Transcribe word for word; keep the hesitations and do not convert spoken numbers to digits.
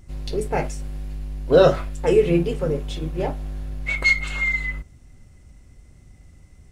We start. Yeah. Are you ready for the trivia?